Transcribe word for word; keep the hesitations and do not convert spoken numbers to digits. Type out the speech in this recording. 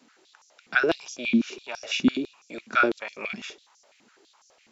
I like Hiyashi Yuka very much.